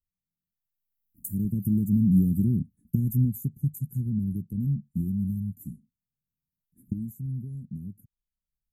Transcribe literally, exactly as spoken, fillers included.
자료가 들려주는 이야기를 빠짐없이 포착하고 말겠다는 예민한 귀. 의심과 날카